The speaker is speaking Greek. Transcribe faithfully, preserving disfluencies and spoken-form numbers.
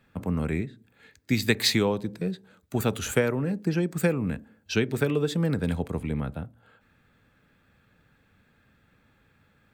από νωρίς τις δεξιότητες που θα τους φέρουν τη ζωή που θέλουν. Ζωή που θέλω δεν σημαίνει δεν έχω προβλήματα.